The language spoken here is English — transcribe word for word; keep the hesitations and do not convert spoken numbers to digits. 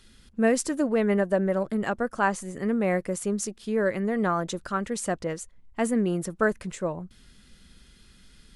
Most of the women of the middle and upper classes in America seem secure in their knowledge of contraceptives as a means of birth control.